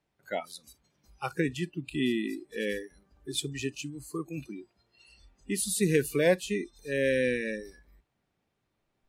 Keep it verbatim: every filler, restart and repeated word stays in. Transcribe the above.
casa. Acredito que é, esse objetivo foi cumprido. Isso se reflete é,